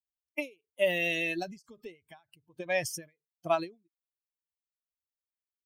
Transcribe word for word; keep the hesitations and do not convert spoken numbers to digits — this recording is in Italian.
e eh, la discoteca, che poteva essere tra le undici